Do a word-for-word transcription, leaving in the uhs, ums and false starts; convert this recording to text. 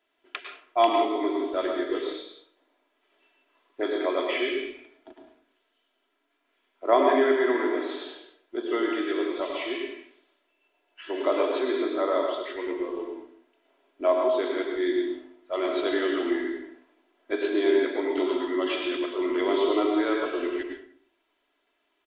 ამ დოკუმენტის დარიგებას დედაქალაქში რამდენიმე პიროვნებას მეწვევი კიდევაც სახში რომ გადაცემისას არ აქვს საშუალება ნახოს ერთ-ერთი ძალიან სერიოზული ეცნიერი და პოლიტიკური მიმართულება ბატონი ლევან სონაძეა ბატონი